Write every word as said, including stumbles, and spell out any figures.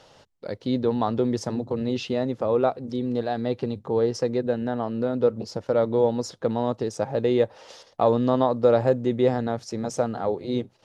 اكيد هم عندهم بيسموه كورنيش يعني، فاقول لا دي من الاماكن الكويسه جدا ان انا نقدر نسافرها جوه مصر كمناطق ساحليه، او ان انا اقدر اهدي بيها نفسي مثلا او ايه.